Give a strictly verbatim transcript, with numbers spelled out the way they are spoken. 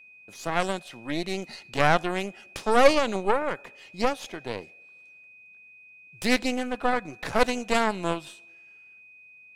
Silence, reading, gathering, play and work. Yesterday, digging in the garden, cutting down those